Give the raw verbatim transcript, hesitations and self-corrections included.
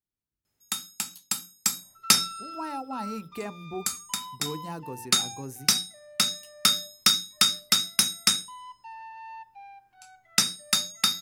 Nwa ya nwaanyị nke mbụ bụ onye a gọziri agọzi.